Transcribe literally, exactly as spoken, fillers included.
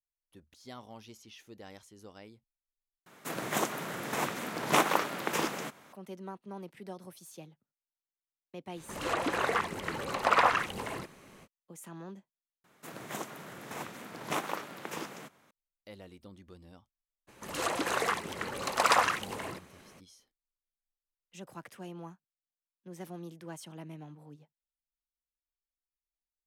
de bien ranger ses cheveux derrière ses oreilles. Compter de maintenant n'est plus d'ordre officiel. Mais pas ici. Au Saint-Monde. Elle a les dents du bonheur. Je crois que toi et moi, nous avons mis le doigt sur la même embrouille.